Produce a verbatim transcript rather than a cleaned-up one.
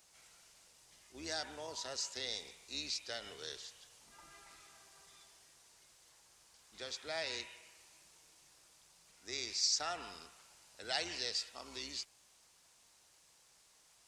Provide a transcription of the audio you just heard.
We have no such thing, east and west. Just like the sun rises from the east